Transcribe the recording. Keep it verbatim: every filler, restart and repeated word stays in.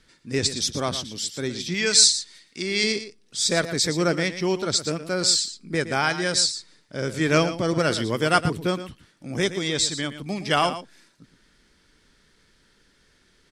nestes próximos três dias e, certa e seguramente, outras tantas medalhas uh, virão para o Brasil. Haverá, portanto, um reconhecimento mundial